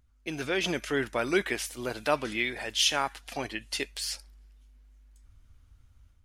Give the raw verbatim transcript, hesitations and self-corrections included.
In the version approved by Lucas, the letter W had sharp, pointed tips.